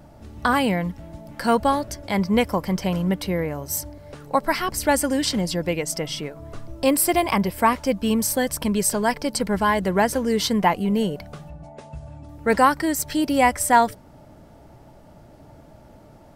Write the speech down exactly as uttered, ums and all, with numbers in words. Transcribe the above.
Iron, cobalt, and nickel-containing materials. Or perhaps resolution is your biggest issue. Incident and diffracted beam slits can be selected to provide the resolution that you need. Rigaku's P D X L